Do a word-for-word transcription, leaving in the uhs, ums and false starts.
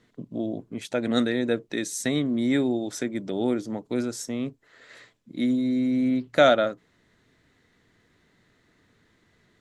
O Instagram dele deve ter cem mil seguidores, uma coisa assim. E, cara,